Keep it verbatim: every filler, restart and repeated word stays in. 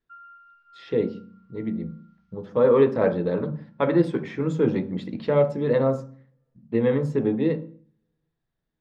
şey ne bileyim mutfağı öyle tercih ederdim. Ha bir de sö- şunu söyleyecektim işte iki artı bir en az dememin sebebi